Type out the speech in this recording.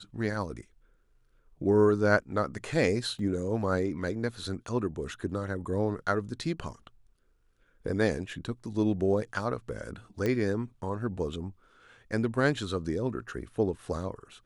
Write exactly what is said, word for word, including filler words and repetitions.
reality. Were that not the case, you know, my magnificent elderbush could not have grown out of the teapot. And then she took the little boy out of bed, laid him on her bosom, and the branches of the elder tree, full of flowers,